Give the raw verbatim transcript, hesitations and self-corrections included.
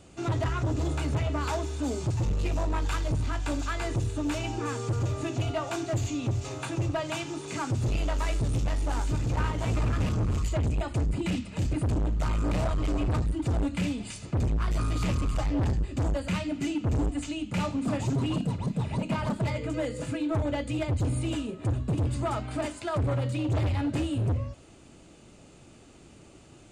Immer da, wo du es dir selber aussuchst. Hier, wo man alles hat und alles zum Leben hat. Führt jeder Unterschied zum Überlebenskampf. Jeder weiß es besser. Da lecker Hand, stell dich auf Repeat, bis du mit beiden Ohren in die Boxen zurückkriegst. Alles sich hat sich verändert, nur das eine blieb. Gutes Lied braucht einen frischen Beat. Egal ob Alchemist, Primo oder D N T C, Beat Rock, Questlove oder D J M B.